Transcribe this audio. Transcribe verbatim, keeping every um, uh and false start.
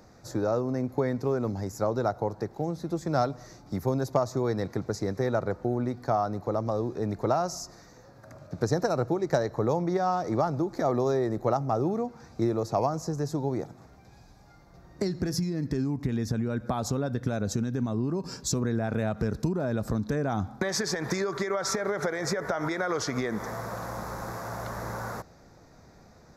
Ciudad un encuentro de los magistrados de la Corte Constitucional y fue un espacio en el que el presidente de la República, Nicolás Maduro, eh, Nicolás, el presidente de la República de Colombia, Iván Duque, habló de Nicolás Maduro y de los avances de su gobierno. El presidente Duque le salió al paso las declaraciones de Maduro sobre la reapertura de la frontera. En ese sentido quiero hacer referencia también a lo siguiente.